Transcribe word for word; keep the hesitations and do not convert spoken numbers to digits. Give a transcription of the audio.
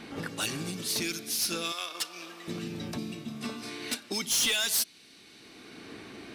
к больным сердцам. Участь